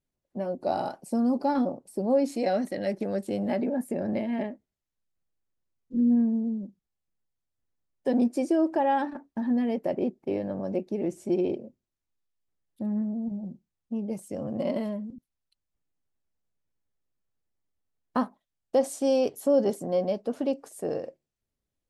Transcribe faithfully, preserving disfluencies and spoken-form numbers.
なんか、その間、すごい幸せな気持ちになりますよね。うん。と日常から離れたりっていうのもできるし、うん、いいですよね。あ、私、そうですね、ネットフリックス